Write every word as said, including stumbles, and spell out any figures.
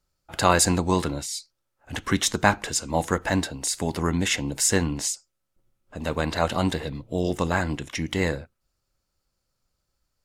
baptize in the wilderness, and preach the baptism of repentance for the remission of sins. And there went out unto him all the land of Judea.